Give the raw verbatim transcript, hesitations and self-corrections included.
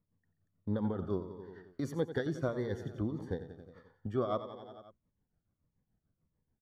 number دو، اس میں کئی سارے ایسے ٹولز ہیں جو آپ